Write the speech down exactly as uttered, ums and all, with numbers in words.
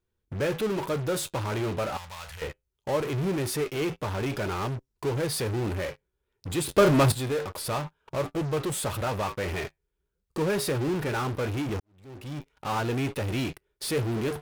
बैतुल मुक़द्दस पहाड़ियों पर आबाद है और इन्हीं में से एक पहाड़ी का नाम कोहे सेहून है, जिस पर मस्जिद अक्सा और कुब्बतुस सखरा वाक़े हैं। कोहे सेहून के नाम पर ही यहूदियों की आलमी तहरीक सेहूनियत